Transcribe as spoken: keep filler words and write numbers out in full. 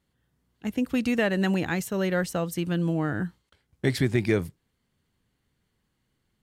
I think we do that, and then we isolate ourselves even more. Makes me think of